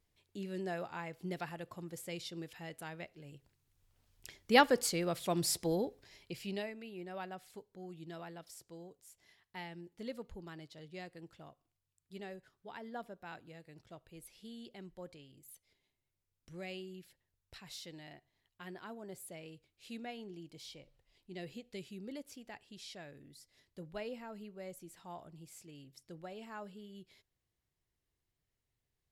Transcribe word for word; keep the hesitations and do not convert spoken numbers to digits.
even though I've never had a conversation with her directly. The other two are from sport. If you know me, you know I love football, you know I love sports. Um, the Liverpool manager, Jurgen Klopp. You know, what I love about Jurgen Klopp is he embodies brave, passionate, and I want to say humane leadership. You know, he, the humility that he shows, the way how he wears his heart on his sleeves, the way how he